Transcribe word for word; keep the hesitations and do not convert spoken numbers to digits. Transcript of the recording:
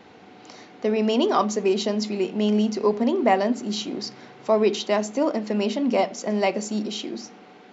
The remaining observations relate mainly to opening balance issues, for which there are still information gaps and legacy issues.